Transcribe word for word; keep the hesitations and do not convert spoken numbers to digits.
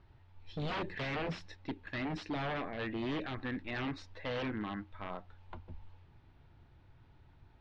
Hier grenzt die Prenzlauer Allee an den Ernst-Thälmann-Park.